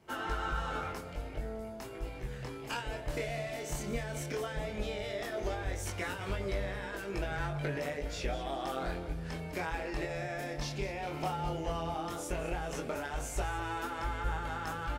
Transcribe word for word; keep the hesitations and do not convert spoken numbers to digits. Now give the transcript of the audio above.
А песня склонилась ко мне на плечо, колечки волос разбросала.